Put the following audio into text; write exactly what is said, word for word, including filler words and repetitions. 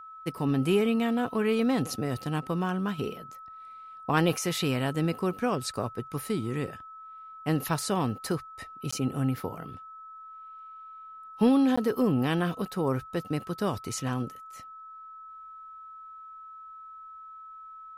till kommenderingarna och regementsmötena på Malmahed, och han exercerade med korpralskapet på Fyrö, en fasantupp i sin uniform. Hon hade ungarna och torpet med potatislandet.